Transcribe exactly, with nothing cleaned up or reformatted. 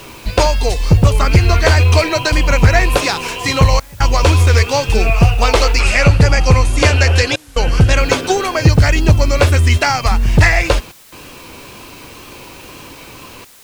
Poco, no sabiendo que el alcohol no es de mi preferencia, sino lo es agua dulce de coco. Cuando dijeron que me conocían desde niño, pero ninguno me dio cariño cuando necesitaba. ¡Hey!